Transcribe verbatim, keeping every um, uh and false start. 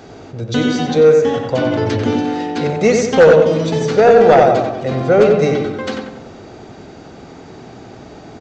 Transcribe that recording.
The Gypsy Joys accompaniment. In this chord, which is very wide and very deep,